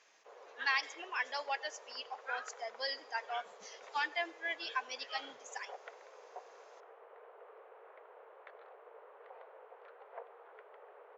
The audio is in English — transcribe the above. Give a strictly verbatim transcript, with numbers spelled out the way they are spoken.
Maximum underwater speed of was double that of contemporary American design.